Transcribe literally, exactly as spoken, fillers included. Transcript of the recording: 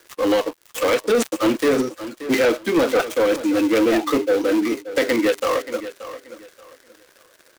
a lot of choices until until we have too much of choice, and then we're a little crippled and we second guess our.